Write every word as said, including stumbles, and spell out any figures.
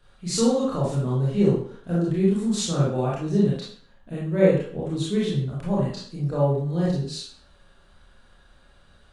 He saw the coffin on the hill and the beautiful Snow White within it, and read what was written upon it in golden letters.